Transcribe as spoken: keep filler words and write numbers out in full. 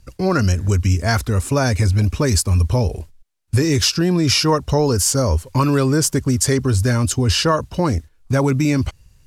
The ornament would be after a flag has been placed on the pole. The extremely short pole itself unrealistically tapers down to a sharp point that would be impossible